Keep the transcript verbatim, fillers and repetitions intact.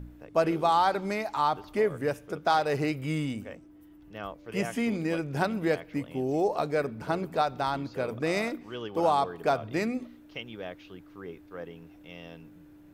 परिवार में आपके व्यस्तता रहेगी। किसी निर्धन व्यक्ति को अगर धन का दान कर दें तो आपका दिन